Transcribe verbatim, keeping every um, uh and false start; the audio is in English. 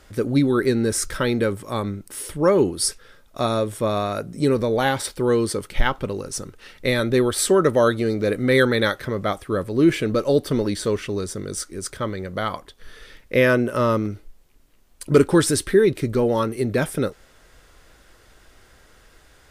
that we were in this kind of um, throes of, uh, you know, the last throes of capitalism. And they were sort of arguing that it may or may not come about through evolution, but ultimately socialism is, is coming about. And, um, but of course, this period could go on indefinitely.